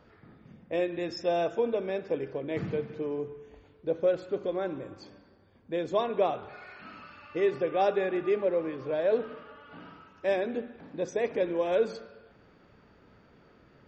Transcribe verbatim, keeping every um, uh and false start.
And it's uh, fundamentally connected to the first two commandments. There's one God. He is the God and Redeemer of Israel. And the second was,